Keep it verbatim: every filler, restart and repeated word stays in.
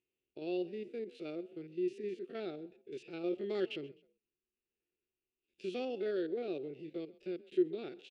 All he thinks of when he sees a crowd is how to march 'em. 'Tis all very well when he don't tempt too much,